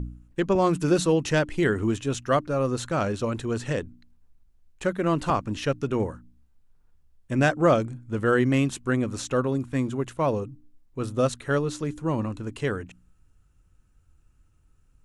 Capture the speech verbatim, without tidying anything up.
It belongs to this old chap here who has just dropped out of the skies onto his head. Chuck it on top and shut the door." And that rug, the very mainspring of the startling things which followed, was thus carelessly thrown onto the carriage.